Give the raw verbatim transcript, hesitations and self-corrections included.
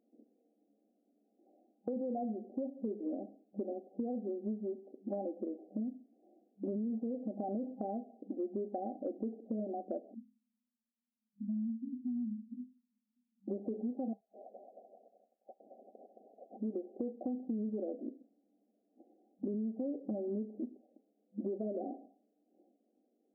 Au-delà du pur plaisir que l'on tire des visites dans les collections, les musées sont un espace de débat et d'expérimentation. De ces différents le fait continu de la vie. Les musées ont une éthique, des valeurs.